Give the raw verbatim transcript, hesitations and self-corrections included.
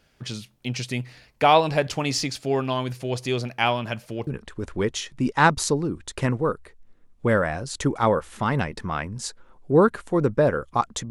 which is interesting. Garland had twenty-six, four, and nine with four steals, and Allen had four. Unit with which the absolute can work, whereas to our finite minds, work for the better ought to be